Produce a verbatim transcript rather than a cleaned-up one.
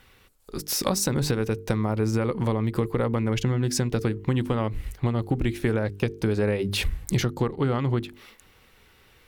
Azt hiszem összevetettem már ezzel valamikor korábban, de most nem emlékszem, tehát hogy mondjuk van a, van a Kubrick-féle kétezer-egy, és akkor olyan, hogy